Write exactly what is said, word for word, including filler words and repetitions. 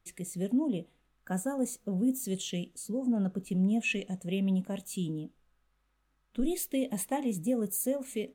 свернули, казалась выцветшей, словно на потемневшей от времени картине. Туристы остались делать селфи